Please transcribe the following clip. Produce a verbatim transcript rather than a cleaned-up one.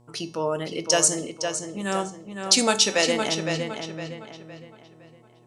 people, and it, it doesn't, it doesn't, you know, you know, too much of it, too much of it, and, and, and, and, and